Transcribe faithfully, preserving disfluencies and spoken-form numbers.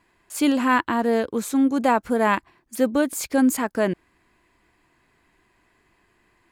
सिलहा आरो उसुंगुदाफोरा जोबोद सिखोन साखोन।